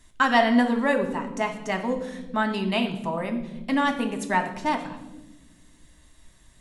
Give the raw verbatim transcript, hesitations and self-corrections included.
I've had another row with that deaf devil, my new name for him, and I think it's rather clever.